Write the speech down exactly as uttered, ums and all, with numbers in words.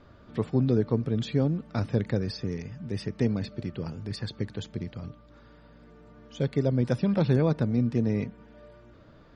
profundo de comprensión acerca de ese, de ese tema espiritual, de ese aspecto espiritual. O sea que la meditación Raja Yoga también tiene